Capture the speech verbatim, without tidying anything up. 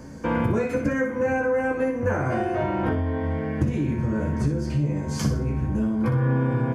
Wake up every night around midnight. People that just can't sleep no more.